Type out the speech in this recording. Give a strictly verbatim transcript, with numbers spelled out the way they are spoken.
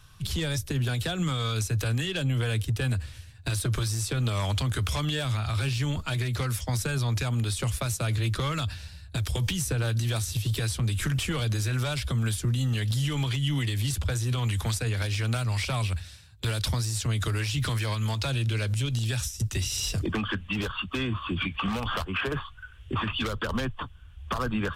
qui est resté bien calme cette année. La Nouvelle-Aquitaine se positionne en tant que première région agricole française en termes de surface agricole, propice à la diversification des cultures et des élevages, comme le souligne Guillaume Rioux. Il est vice-président du conseil régional en charge de la transition écologique, environnementale et de la biodiversité. Et donc cette diversité, c'est effectivement sa richesse, et c'est ce qui va permettre, par la diversité,